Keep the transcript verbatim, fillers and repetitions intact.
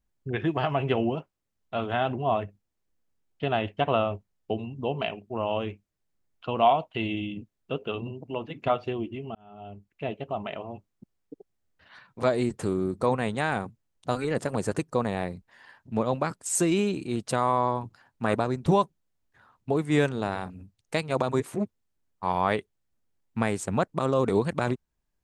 Người thứ ba mang dù á. Ừ ha, đúng rồi. Cái này chắc là cũng đố mẹo rồi. Câu đó thì tớ tưởng logic cao siêu rồi chứ mà, cái này chắc là mẹo thôi. Vậy thử câu này nhá. Tao nghĩ là chắc mày sẽ thích câu này này. Một ông bác sĩ cho mày ba viên thuốc, mỗi viên là cách nhau ba mươi phút. Hỏi mày sẽ mất bao lâu để uống hết ba viên?